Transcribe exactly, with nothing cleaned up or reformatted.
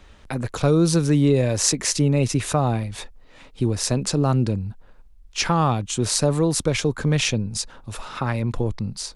At the close of the year sixteen eighty-five, he was sent to London, charged with several special commissions of high importance.